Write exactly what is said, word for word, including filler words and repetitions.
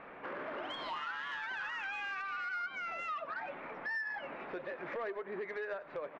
So, Fry, what do you think of it, that toy?